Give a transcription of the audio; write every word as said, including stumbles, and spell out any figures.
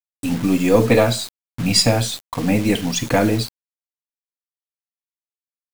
Incluye óperas, misas, comedias musicales.